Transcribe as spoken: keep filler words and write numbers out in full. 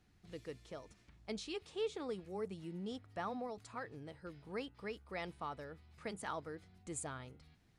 the good kilt, and she occasionally wore the unique Balmoral tartan that her great-great-grandfather, Prince Albert, designed.